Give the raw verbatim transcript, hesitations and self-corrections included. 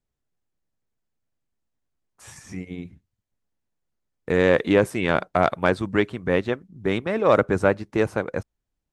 Sim. É, e assim, a, a- mas o Breaking Bad é bem melhor, apesar de ter essa,